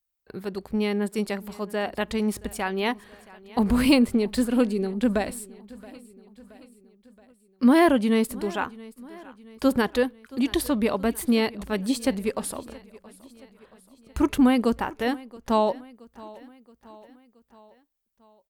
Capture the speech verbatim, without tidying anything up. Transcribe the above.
według mnie na zdjęciach wychodzę raczej niespecjalnie, obojętnie czy z rodziną, czy bez. Moja rodzina jest duża. To znaczy, liczę sobie obecnie dwadzieścia dwie osoby. Prócz mojego taty, to